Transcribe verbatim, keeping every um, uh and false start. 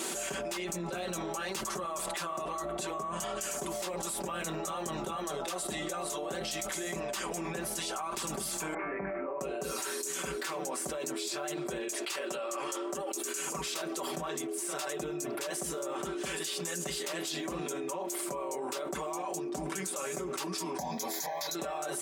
neben deinem Minecraft-Charakter. Du frontest meinen Namen damit, dass die ja so edgy klingen und nennst dich Atem des Phönix, lol. Komm aus deinem Scheinweltkeller und schreib doch mal die Zeilen besser. Ich nenn dich edgy und nen Opfer-Rapper und du bringst eine Grundschulrunde voller